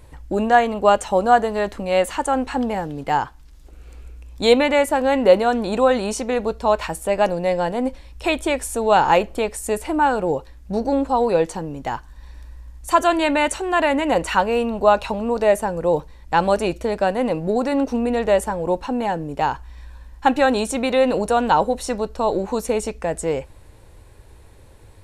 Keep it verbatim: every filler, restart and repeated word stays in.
온라인과 전화 등을 통해 사전 판매합니다. 예매 대상은 내년 일월 이십일부터 닷새간 운행하는 케이티엑스와 아이티엑스 새마을호, 무궁화호 열차입니다. 사전 예매 첫날에는 장애인과 경로 대상으로, 나머지 이틀간은 모든 국민을 대상으로 판매합니다. 한편 이십일은 오전 아홉 시부터 오후 세 시까지,